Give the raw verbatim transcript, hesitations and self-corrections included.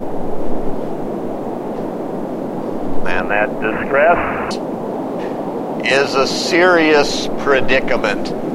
And that distress is a serious predicament.